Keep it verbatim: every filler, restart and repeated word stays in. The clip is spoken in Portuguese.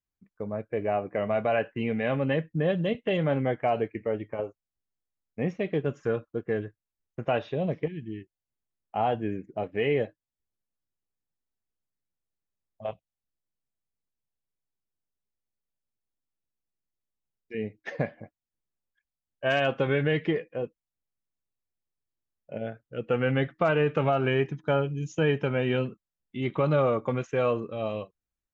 que eu mais pegava, que era mais baratinho mesmo, nem, nem, nem tem mais no mercado aqui perto de casa. Nem sei o que aconteceu com aquele. Você tá achando aquele de, ah, de aveia? Ah, sim. É, eu também meio que, eu, é, eu também meio que parei de tomar leite por causa disso aí também. E, eu, e quando eu comecei a,